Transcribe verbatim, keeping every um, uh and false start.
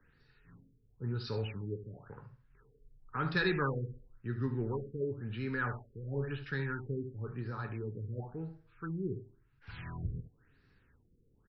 in the social media platform. I'm Teddy Burns, your Google Workspace and Gmail strategist, trainer, and coach. I hope these ideas are helpful for you.